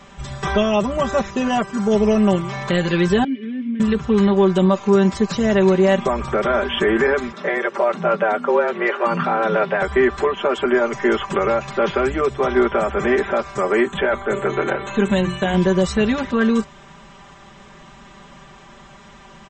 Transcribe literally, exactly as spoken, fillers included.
Gazyň bolsa sebäpli bolan ol. Tedribizan öz milli pulunu goldamak boýunça çäre görýär. Banklara, şeýle hem aeroportlardaky we mehmanhanalardaky pul saçylýan kiosklara daşary ýurt valyutasyny satmagy çäklendirdiler. Türkmenistanda daşary ýurt valyut